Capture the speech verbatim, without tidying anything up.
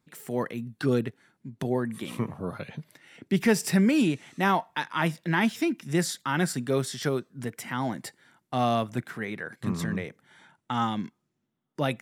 for a good board game. Right. Because to me, now, I, I and I think this honestly goes to show the talent of the creator, Concerned mm-hmm. Ape. Um, like,